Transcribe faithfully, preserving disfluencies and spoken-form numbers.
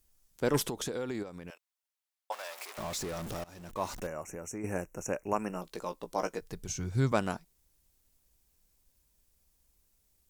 Perustuuko se öljyäminen moneenkin asiaan tai lähinnä kahteen asiaan? Siihen, että se laminaatti kautta parketti pysyy hyvänä